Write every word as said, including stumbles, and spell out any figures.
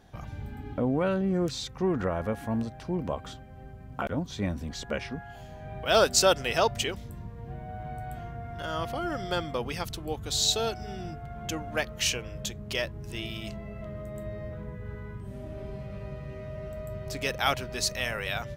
A well-used screwdriver from the toolbox. I don't see anything special. Well, it certainly helped you. Now, if I remember, we have to walk a certain direction to get the... to get out of this area.